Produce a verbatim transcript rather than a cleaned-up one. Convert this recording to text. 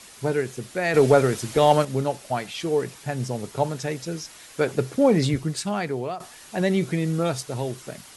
Whether it's a bed or whether it's a garment, we're not quite sure. It depends on the commentators. But the point is you can tie it all up and then you can immerse the whole thing.